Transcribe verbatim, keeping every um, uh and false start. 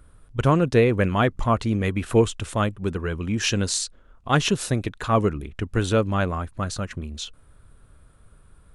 But on a day when my party may be forced to fight with the revolutionists, I should think it cowardly to preserve my life by such means.